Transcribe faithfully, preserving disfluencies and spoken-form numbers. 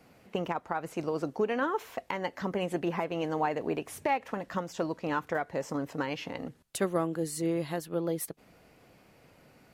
think our privacy laws are good enough and that companies are behaving in the way that we'd expect when it comes to looking after our personal information. Taronga Zoo has released a